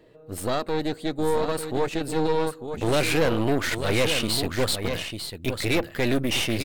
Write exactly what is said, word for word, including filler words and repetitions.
В заповедях Его восхочет зело. Блажен муж, боящийся Господа и крепко любящий